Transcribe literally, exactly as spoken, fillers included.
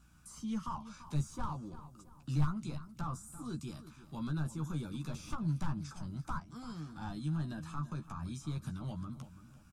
七号的下午两点到四点，我们呢就会有一个圣诞崇拜。嗯，呃，因为呢，他会把一些可能我们